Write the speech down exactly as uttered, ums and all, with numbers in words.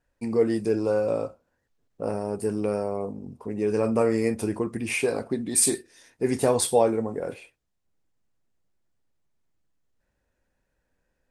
singoli del, eh, del, come dire, dell'andamento, dei colpi di scena, quindi sì, evitiamo spoiler magari.